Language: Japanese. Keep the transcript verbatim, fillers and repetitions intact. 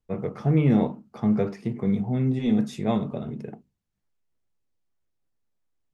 なんか神の感覚って結構日本人は違うのかなみたいな。